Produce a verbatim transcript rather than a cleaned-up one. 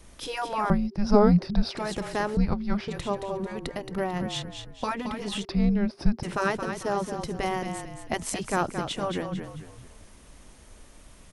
Kiyomori, designed to destroy the family of Yoshitomo root and branch, ordered his retainers to divide themselves into bands and seek out the children.